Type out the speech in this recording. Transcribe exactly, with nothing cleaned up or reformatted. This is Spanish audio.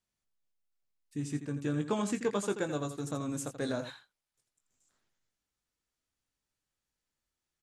Sí, sí, te entiendo. ¿Y cómo sí que pasó que andabas pensando en esa pelada?